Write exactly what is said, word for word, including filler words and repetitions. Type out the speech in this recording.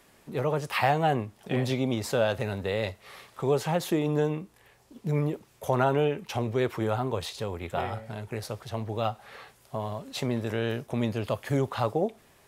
여러 가지 다양한 네. 움직임이 있어야 되는데 그것을 할 수 있는 능력, 권한을 정부에 부여한 것이죠, 우리가. 네. 그래서 그 정부가 어, 시민들을, 국민들을 더 교육하고